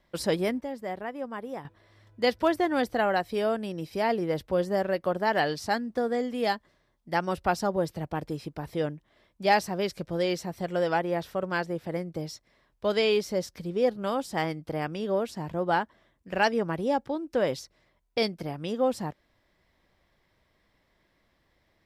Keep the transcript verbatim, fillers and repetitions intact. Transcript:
Los oyentes de Radio María, después de nuestra oración inicial y después de recordar al santo del día, damos paso a vuestra participación. Ya sabéis que podéis hacerlo de varias formas diferentes. Podéis escribirnos a entreamigos arroba radiomaria punto es, entreamigos arroba